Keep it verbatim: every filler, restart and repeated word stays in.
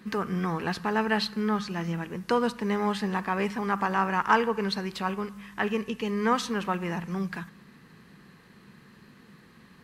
No, las palabras no se las lleva el viento. Todos tenemos en la cabeza una palabra, algo que nos ha dicho algo, alguien y que no se nos va a olvidar nunca.